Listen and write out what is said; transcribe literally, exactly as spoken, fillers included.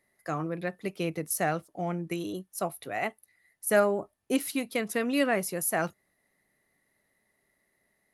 account will replicate itself on the software. So if you can familiarize yourself